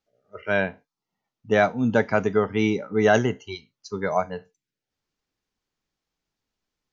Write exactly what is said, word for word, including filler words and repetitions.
der Unterkategorie Reality zugeordnet.